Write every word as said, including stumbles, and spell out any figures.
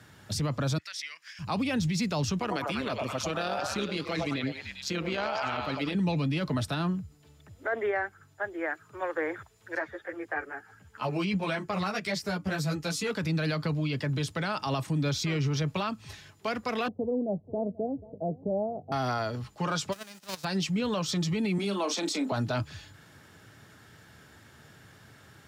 la seva presentació. Avui ens visita al Supermatí la professora Sílvia Collvinent. Sílvia Collvinent, molt bon dia, com està? Bon dia, bon dia, molt bé, gràcies per invitar-me. Avui volem parlar d'aquesta presentació que tindrà lloc avui aquest vespre a la Fundació Josep Pla per parlar sobre unes cartes que eh, corresponen entre els anys mil nou-cents vint i mil nou-cents cinquanta.